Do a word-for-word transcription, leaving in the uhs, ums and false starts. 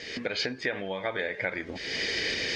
Presentzia mugagabea ekarri du.